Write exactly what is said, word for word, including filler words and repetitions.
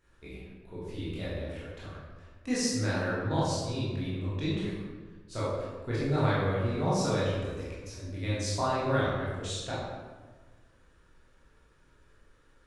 quote, fee again after a time. This matter must need be looked into. So, quitting the highroad, he also entered the thickets and began spying around every step.